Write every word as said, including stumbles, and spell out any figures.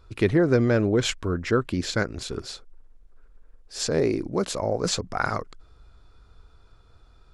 He could hear the men whisper jerky sentences. "Say, what's all this about?"